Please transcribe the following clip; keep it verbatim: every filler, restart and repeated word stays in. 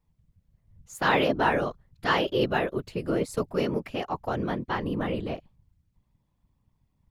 চাৰে বাৰ। তাই এইবাৰ উঠি গৈ চকুৱে মুখে অকণমান পানী মাৰিলে।